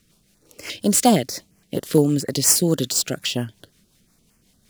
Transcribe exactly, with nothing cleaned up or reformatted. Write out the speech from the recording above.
Instead, it forms a disordered structure.